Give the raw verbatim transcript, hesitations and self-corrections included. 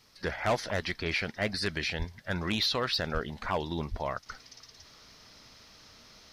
the Health Education Exhibition and Resource Center in Kowloon Park.